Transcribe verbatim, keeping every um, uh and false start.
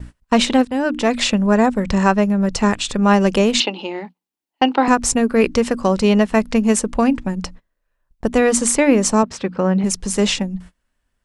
I should have no objection whatever to having him attached to my legation here, and perhaps no great difficulty in effecting his appointment. But there is a serious obstacle in his position.